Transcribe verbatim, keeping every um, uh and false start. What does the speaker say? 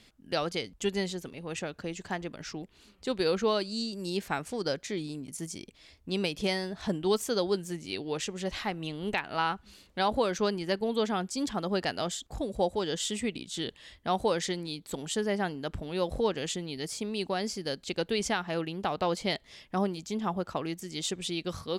了解究竟是怎么一回事，可以去看这本书。就比如说一，你反复的质疑你自己，你每天很多次的问自己我是不是太敏感啦，然后或者说你在工作上经常的会感到困惑或者失去理智，然后或者是你总是在向你的朋友或者是你的亲密关系的这个对象还有领导道歉，然后你经常会考虑自己是不是一个合